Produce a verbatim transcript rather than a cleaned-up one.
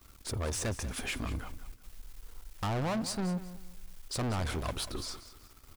So I said to the fishmonger, I want some, some nice lobsters.